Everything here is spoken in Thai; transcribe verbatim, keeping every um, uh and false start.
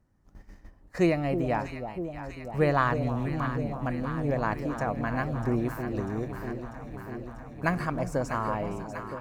คือยังไงดีอะเวลานี้มันมันไม่มีเวลาที่จะมานั่งบรีฟหรือนั่งทำเอ็กซ์เซอร์ไซส์